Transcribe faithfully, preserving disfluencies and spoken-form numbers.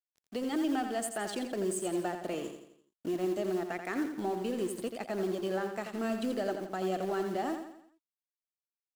dengan lima belas stasiun pengisian baterai. Nirente mengatakan mobil listrik akan menjadi langkah maju dalam upaya Rwanda